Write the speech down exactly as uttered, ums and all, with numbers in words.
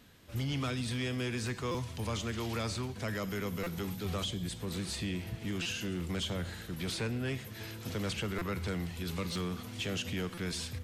Minimalizujemy ryzyko poważnego urazu, tak aby Robert był do naszej dyspozycji już w meczach wiosennych. Natomiast przed Robertem jest bardzo ciężki okres